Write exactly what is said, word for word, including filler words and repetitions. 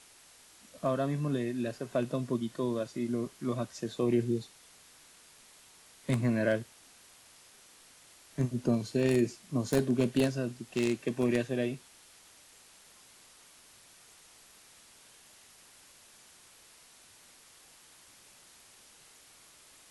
Ahora mismo le, le hace falta un poquito así lo- los accesorios y eso, en general. Entonces, no sé, ¿tú qué piensas? ¿Qué, qué podría hacer ahí?